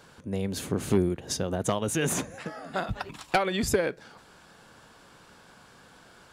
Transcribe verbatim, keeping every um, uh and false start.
names for food. So that's all this is. Alan, you said